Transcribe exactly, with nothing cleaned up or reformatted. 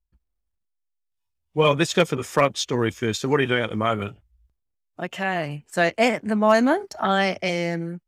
Well, let's go for the front story first. So what are you doing at the moment? Okay. So at the moment, I am